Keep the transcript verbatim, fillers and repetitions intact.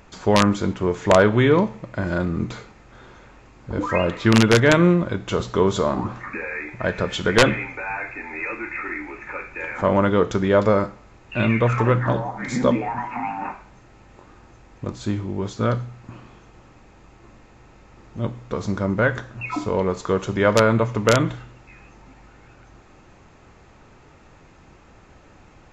forms into a flywheel, and if I tune it again, it just goes on. I touch it again. If I want to go to the other end of the bed, oh, stop. Let's see, who was that? Nope, doesn't come back. So let's go to the other end of the bend.